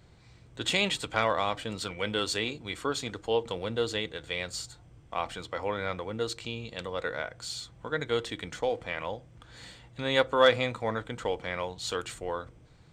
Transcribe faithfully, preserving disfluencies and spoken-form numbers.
To change the power options in Windows eight, we first need to pull up the Windows eight Advanced options by holding down the Windows key and the letter X. We're going to go to Control Panel. In the upper right hand corner of Control Panel, search for